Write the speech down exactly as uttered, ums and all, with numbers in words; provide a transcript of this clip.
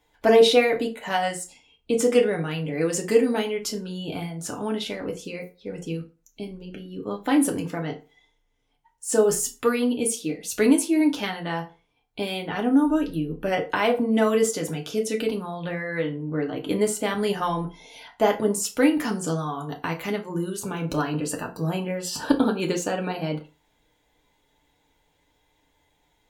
But I share it because it's a good reminder. It was a good reminder to me, and so I want to share it with here, here with you, and maybe you will find something from it. So spring is here. Spring is here in Canada, and I don't know about you, but I've noticed as my kids are getting older and we're like in this family home, that when spring comes along, I kind of lose my blinders. I got blinders on either side of my head.